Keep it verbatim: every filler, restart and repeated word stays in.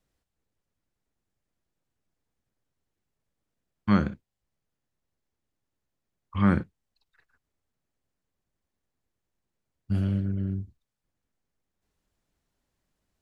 はい。はい。うーん。